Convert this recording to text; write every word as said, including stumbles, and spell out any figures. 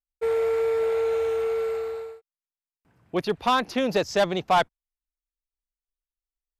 With your pontoons at seventy-five